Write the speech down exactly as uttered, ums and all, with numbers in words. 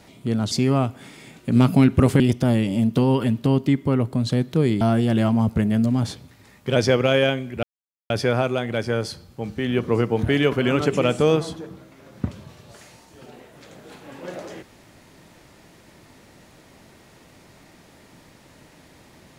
Y en la CIVA, más con el profe en todo, en todo tipo de los conceptos y cada día le vamos aprendiendo más. Gracias, Brian. Gracias, Harlan. Gracias, Pompilio, profe Pompilio. Feliz noche para todos.